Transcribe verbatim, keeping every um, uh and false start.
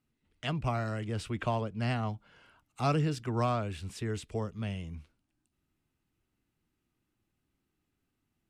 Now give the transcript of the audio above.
empire, I guess we call it now, out of his garage in Searsport, Maine.